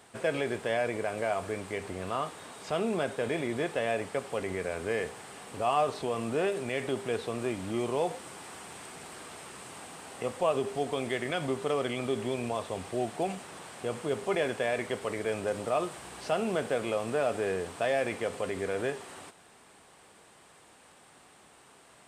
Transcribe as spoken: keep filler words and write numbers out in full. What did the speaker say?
மெத்தடில் இது தயாரிக்கிறாங்க அப்படின்னு கேட்டிங்கன்னா சன் மெத்தடில் இது தயாரிக்கப்படுகிறது. கார்ஸ் வந்து நேட்டிவ் பிளேஸ் வந்து யூரோப். எப்போ அது பூக்கும் கேட்டிங்கன்னா பிப்ரவரியிலேருந்து ஜூன் மாதம் பூக்கும். எப் எப்படி அது தயாரிக்கப்படுகிறது என்றால் சன் மெத்தடில் வந்து அது தயாரிக்கப்படுகிறது.